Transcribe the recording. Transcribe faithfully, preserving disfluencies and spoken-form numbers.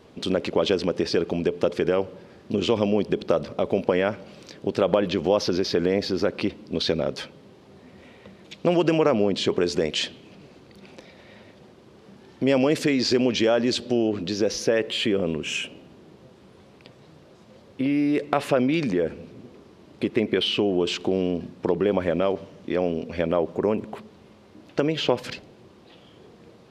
Na quinquagésima terceira como deputado federal, nos honra muito, deputado, acompanhar o trabalho de vossas excelências aqui no Senado. Não vou demorar muito, senhor presidente. Minha mãe fez hemodiálise por dezessete anos. E a família que tem pessoas com problema renal, e é um renal crônico, também sofre.